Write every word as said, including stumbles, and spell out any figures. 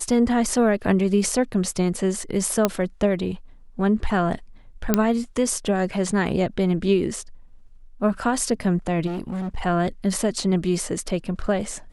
Stentisoric under these circumstances is sulfur thirty, one pellet, provided this drug has not yet been abused, or causticum thirty, one pellet, if such an abuse has taken place.